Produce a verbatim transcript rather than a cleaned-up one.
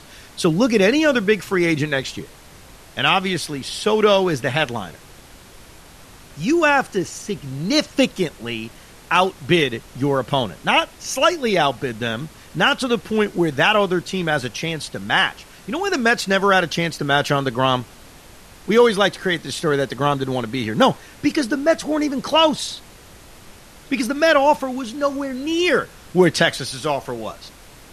So look at any other big free agent next year. And obviously Soto is the headliner. You have to significantly outbid your opponent. Not slightly outbid them, not to the point where that other team has a chance to match. You know why the Mets never had a chance to match on DeGrom? We always like to create this story that DeGrom didn't want to be here. No, because the Mets weren't even close. Because the Met offer was nowhere near where Texas's offer was.